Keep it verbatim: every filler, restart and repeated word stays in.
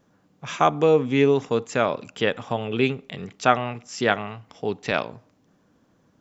Harbour Ville Hotel Keat Hong Link and Chang Ziang Hotel